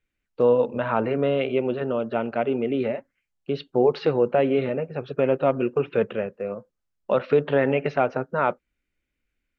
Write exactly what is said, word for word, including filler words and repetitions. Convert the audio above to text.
तो मैं हाल ही में ये मुझे नौ- जानकारी मिली है कि स्पोर्ट्स से होता ये है ना कि सबसे पहले तो आप बिल्कुल फिट रहते हो, और फिट रहने के साथ साथ ना आप